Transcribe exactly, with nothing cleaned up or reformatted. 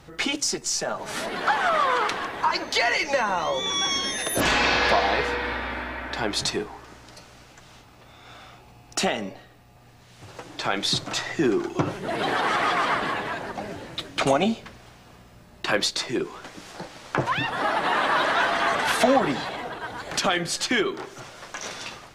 repeats itself. Ah, I get it now! Five times two. Ten. Times two. Twenty. Times two. Forty. Times two.